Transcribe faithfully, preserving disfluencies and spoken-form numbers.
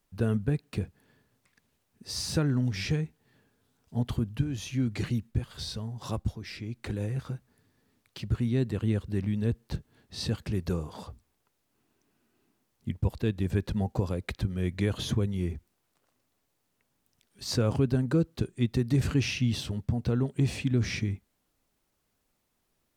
d'un bec s'allongeait entre deux yeux gris perçants, rapprochés, clairs, qui brillaient derrière des lunettes cerclées d'or. Il portait des vêtements corrects, mais guère soignés. Sa redingote était défraîchie, son pantalon effiloché.